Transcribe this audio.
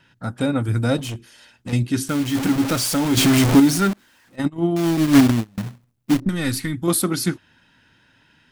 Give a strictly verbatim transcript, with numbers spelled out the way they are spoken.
até, na verdade, em questão de tributação, esse tipo de coisa, é no I C M S, que é o Imposto sobre